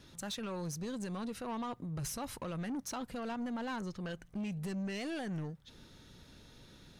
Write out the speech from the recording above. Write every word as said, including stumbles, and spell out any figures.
ההרצאה שלו הוא הסביר את זה מאוד יפה, הוא אמר, בסוף עולמנו צר כעולם נמלה, זאת אומרת, נדמה לנו